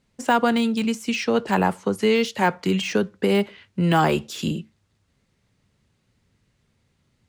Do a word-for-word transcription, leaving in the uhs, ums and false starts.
زبان انگلیسی شد تلفظش تبدیل شد به نایکی.